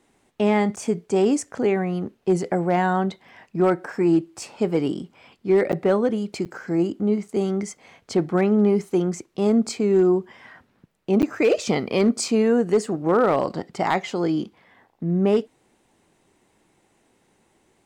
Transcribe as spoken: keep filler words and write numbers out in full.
And today's clearing is around your creativity, your ability to create new things, to bring new things into, into creation, into this world, to actually make